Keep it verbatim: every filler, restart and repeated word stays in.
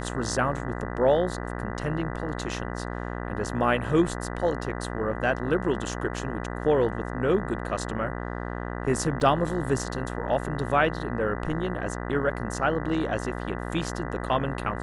streets resounded with the brawls of contending politicians, and as mine host's politics were of that liberal description which quarrelled with no good customer, his hebdomadal visitants were often divided in their opinion as irreconcilably as if he had feasted the common council.